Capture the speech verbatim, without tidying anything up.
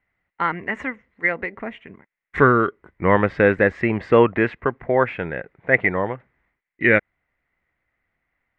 Um, that's a real big question mark. For Norma says that seems so disproportionate. Thank you, Norma. Yeah.